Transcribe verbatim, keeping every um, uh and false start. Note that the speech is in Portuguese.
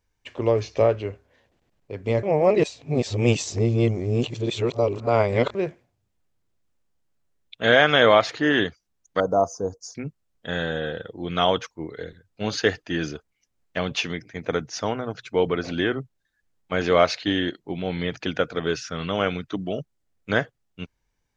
particular estádio é bem acomodado nisso, nisso, nisso, É, né? Eu acho que vai dar certo, sim. É, o Náutico, é, com certeza, é um time que tem tradição, né, no futebol brasileiro, mas eu acho que o momento que ele está atravessando não é muito bom, né?